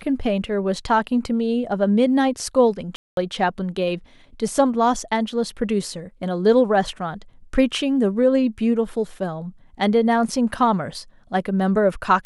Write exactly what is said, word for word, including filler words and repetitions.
American painter was talking to me of a midnight scolding Charlie Chaplin gave to some Los Angeles producer in a little restaurant, preaching the really beautiful film and denouncing commerce like a member of Cock